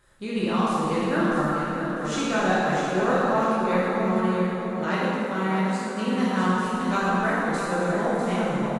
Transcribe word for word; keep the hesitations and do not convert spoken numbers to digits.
Beauty also did her part. She got up at four o'clock every morning, lighted the fires, cleaned the house, and got breakfast for the whole family.